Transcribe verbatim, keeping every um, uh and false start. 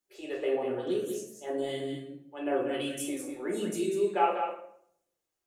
P that they want to release, and then when they're ready to redo God of